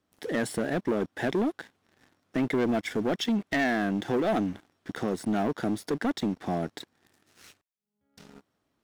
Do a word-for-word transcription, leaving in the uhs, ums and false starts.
as the Abloy padlock. Thank you very much for watching, and hold on, because now comes the gutting part.